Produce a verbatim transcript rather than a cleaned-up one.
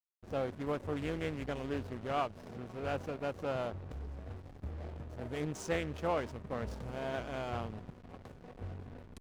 So if you work for a union, you're going to lose your jobs. So that's a, that's a, an insane choice, of course. Uh, um,